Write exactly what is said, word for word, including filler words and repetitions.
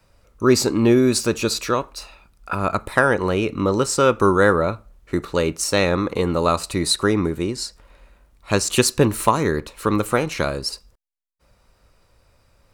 Recent news that just dropped. Uh, apparently, Melissa Barrera, who played Sam in the last two Scream movies, has just been fired from the franchise.